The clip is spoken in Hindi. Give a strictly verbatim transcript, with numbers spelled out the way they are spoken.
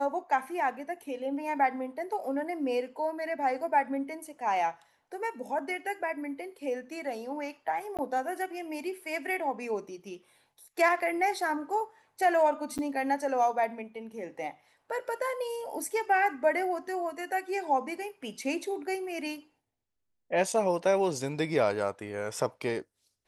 वो काफी आगे तक खेले भी हैं बैडमिंटन, तो उन्होंने मेरे को मेरे भाई को बैडमिंटन सिखाया। तो मैं बहुत देर तक बैडमिंटन खेलती रही हूँ। एक टाइम होता था जब ये मेरी फेवरेट हॉबी होती थी। क्या करना है शाम को, चलो और कुछ नहीं करना, चलो आओ बैडमिंटन खेलते हैं। पर पता नहीं उसके बाद बड़े होते होते तक ये हॉबी कहीं पीछे ही छूट गई मेरी। ऐसा होता है, वो जिंदगी आ जाती है सबके